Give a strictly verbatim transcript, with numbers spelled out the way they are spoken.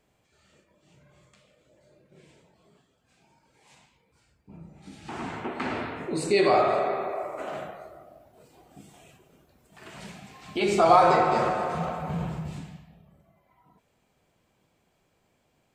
उसके बाद एक सवाल देखते हैं।